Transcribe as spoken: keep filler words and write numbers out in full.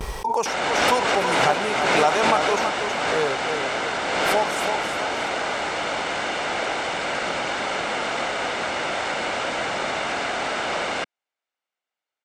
Τούρκο μηχανή του κλαδέματος, Fox.